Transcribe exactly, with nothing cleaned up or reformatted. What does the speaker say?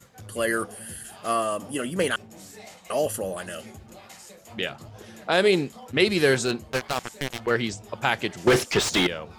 player. Um, you know, you may not at all for all I know. Yeah. I mean, maybe there's an, there's an opportunity where he's a package with Castillo